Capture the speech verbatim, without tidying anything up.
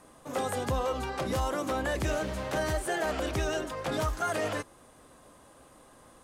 Razı bol, yarım öne gül, eziletli gül, yakar edi.